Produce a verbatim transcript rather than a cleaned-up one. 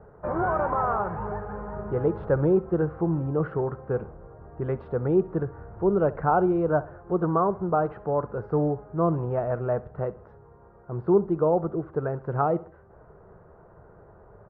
Die letzten Meter von Nino Schurter. Die letzten Meter von einer Karriere, die der Mountainbikesport so noch nie erlebt hat. Am Sonntagabend auf der Lenzerheide